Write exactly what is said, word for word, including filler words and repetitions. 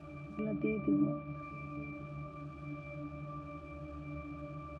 দিয়ে দিব।